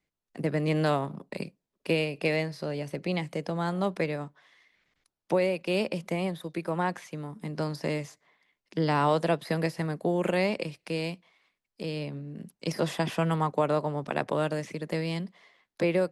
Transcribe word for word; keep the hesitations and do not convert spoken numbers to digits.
dependiendo eh, qué, qué benzodiazepina esté tomando, pero puede que esté en su pico máximo. Entonces, la otra opción que se me ocurre es que, em, eso ya yo no me acuerdo como para poder decirte bien, pero